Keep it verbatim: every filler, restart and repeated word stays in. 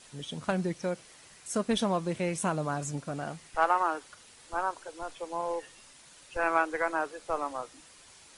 میشیم. خانم دکتر صبح شما بخیر، سلام عرض میکنم. سلام عرض منم خدمت شما و شنوندگان عزیز سلام عرض میکنم.